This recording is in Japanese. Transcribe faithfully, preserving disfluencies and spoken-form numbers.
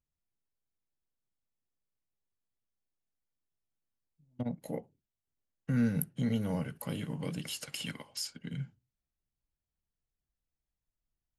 なんか、うん、意味のある会話ができた気がする。